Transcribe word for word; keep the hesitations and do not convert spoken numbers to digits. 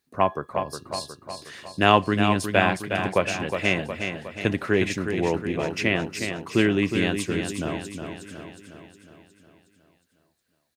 proper causes. Now bringing us back to the question at hand, can the creation of the world be by chance? Clearly the answer is no.